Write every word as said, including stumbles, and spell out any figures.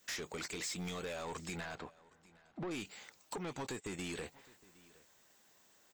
quel che il Signore ha ordinato. Voi come potete dire: